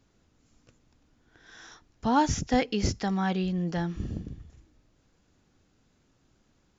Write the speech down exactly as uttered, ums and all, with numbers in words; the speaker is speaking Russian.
паста из тамаринда